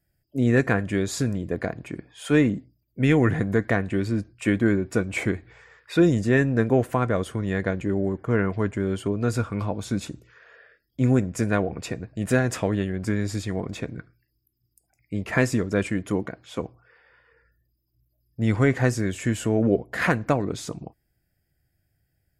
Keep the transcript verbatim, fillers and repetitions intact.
你的感觉是你的感觉，所以没有人的感觉是绝对的正确。所以你今天能够发表出你的感觉，我个人会觉得说那是很好的事情，因为你正在往前了，你正在朝演员这件事情往前了，你开始有再去做感受，你会开始去说我看到了什么，